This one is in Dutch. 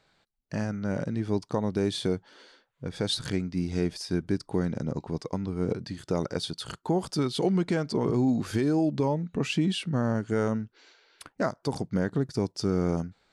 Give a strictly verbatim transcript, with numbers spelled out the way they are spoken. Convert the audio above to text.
En uh, in ieder geval het Canadese uh, vestiging die heeft uh, Bitcoin en ook wat andere digitale assets gekocht. Het is onbekend hoeveel dan precies, maar uh, ja, toch opmerkelijk dat uh,